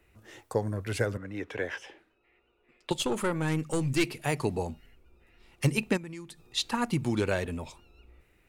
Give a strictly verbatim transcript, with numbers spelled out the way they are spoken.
komen op dezelfde manier terecht. Tot zover mijn oom Dick Eikelboom. En ik ben benieuwd, staat die boerderij er nog?